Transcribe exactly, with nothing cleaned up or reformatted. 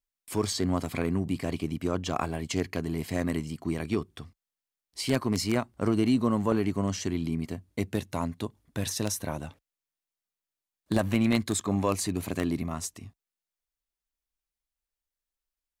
Forse nuota fra le nubi cariche di pioggia alla ricerca delle efemere di cui era ghiotto. Sia come sia, Roderigo non volle riconoscere il limite e pertanto perse la strada. L'avvenimento sconvolse i due fratelli rimasti.